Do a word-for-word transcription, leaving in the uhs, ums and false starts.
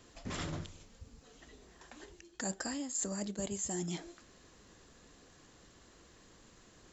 какая свадьба рязани